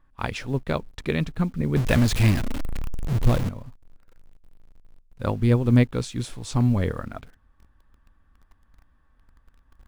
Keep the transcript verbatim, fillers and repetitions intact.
I shall look out to get into company with them as can, replied Noah. They'll be able to make us useful some way or another.